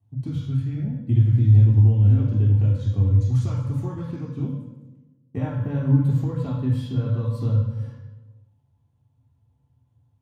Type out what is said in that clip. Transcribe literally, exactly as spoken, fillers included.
Tussengregering? Die de verkiezingen hebben gewonnen, hè, de Democratische Coalitie. Hoe staat het ervoor, weet je dat doen? Ja, uh, hoe het ervoor staat is uh, dat... Uh,